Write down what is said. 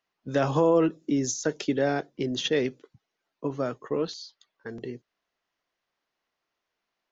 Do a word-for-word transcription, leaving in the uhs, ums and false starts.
The whole is circular in shape, over across and deep.